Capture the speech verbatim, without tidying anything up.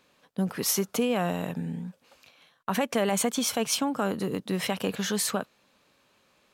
Donc c'était... Euh, en fait, la satisfaction de, de faire quelque chose soit